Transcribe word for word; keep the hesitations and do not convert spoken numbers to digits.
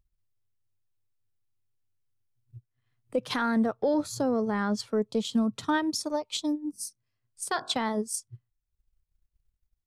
The calendar also allows for additional time selections, such as